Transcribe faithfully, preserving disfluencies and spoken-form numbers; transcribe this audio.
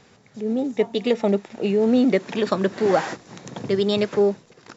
you mean the piglet from the you mean the piglet from the Pooh ah the Winnie and the Pooh